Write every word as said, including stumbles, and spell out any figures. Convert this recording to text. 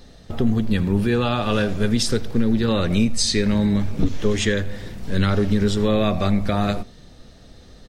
O tom hodně mluvila, ale ve výsledku neudělala nic, jenom to, že Národní rozvojová banka